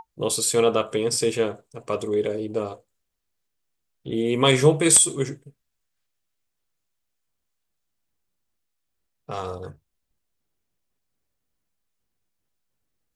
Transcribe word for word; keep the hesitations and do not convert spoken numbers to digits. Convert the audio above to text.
Nossa Senhora da Penha seja a padroeira aí da. E mas João Pessoa. Ah,